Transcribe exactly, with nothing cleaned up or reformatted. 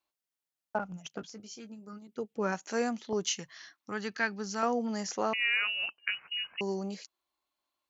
Главное, чтоб собеседник был не тупой, а в твоем случае вроде как бы заумные слова, у них